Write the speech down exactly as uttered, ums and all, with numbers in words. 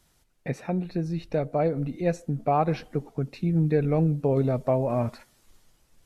Es handelte sich dabei um die ersten badischen Lokomotiven der Longboiler-Bauart.